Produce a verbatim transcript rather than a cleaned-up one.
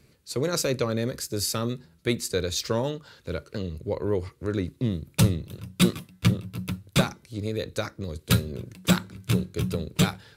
So when I say dynamics, there's some beats that are strong, that are mm, what real, really mm, mm, mm, mm, duck. You can hear that duck noise. Dun, duck, dun, dun, duck.